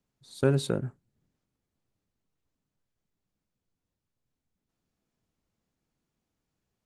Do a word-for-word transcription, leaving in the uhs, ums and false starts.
Söyle söyle.